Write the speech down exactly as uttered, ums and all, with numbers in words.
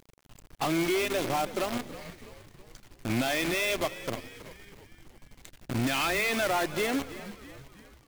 अंगेन गात्रम नयने वक्त्रम न्यायेन राज्यम